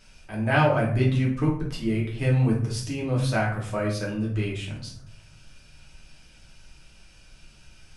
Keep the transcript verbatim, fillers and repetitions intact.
And now I bid you propitiate him with the steam of sacrifice and libations.